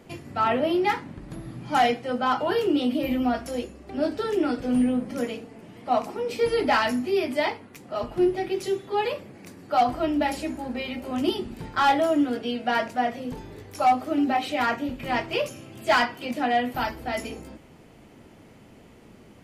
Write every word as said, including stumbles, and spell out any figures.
পারোই না, হয়তো বা ওই মেঘের মতোই নতুন নতুন রূপ ধরে কখন সে যে ডাক দিয়ে যায়, কখন তাকে চুপ করে, কখন বাসে পুবের কোণে আলোর নদীর বাঁধ বাঁধে, কখন বাসে আধিক রাতে চাঁদকে ধরার ফাঁদ ফাঁদে।